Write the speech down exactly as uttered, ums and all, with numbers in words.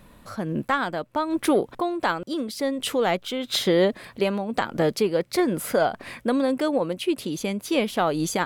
很大的帮助。工党应声出来支持联盟党的这个政策，能不能跟我们具体先介绍一下？